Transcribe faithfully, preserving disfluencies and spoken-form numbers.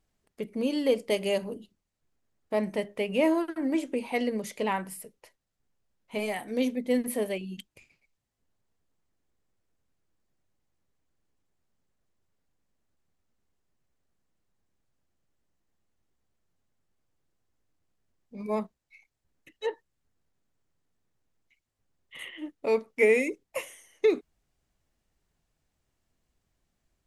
بتميل للتجاهل. فانت التجاهل مش بيحل المشكلة عند الست، هي مش بتنسى زيك. ما- اوكي.